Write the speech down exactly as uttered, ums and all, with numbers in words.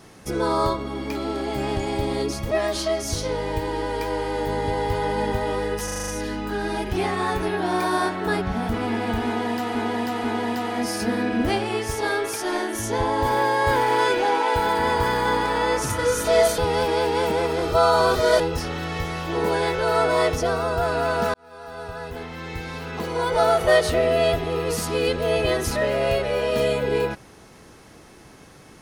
Moments, precious chance, I gather up my past and make some sense at last. This is the moment when all I've done, all of the dreaming, scheming and streaming.